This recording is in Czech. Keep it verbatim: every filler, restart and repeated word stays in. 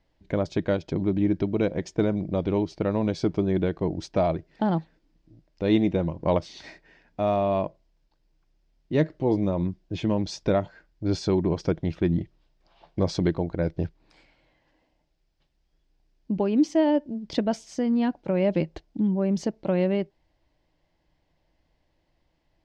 Teďka nás čeká ještě období, kdy to bude extrém na druhou stranu, než se to někde jako ustálí. Ano. To je jiný téma, ale uh, jak poznám, že mám strach ze soudu ostatních lidí? Na sobě konkrétně. Bojím se třeba se nějak projevit. Bojím se projevit